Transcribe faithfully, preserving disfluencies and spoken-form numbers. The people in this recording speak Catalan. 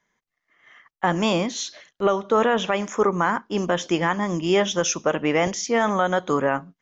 A més, l'autora es va informar investigant en guies de supervivència en la natura.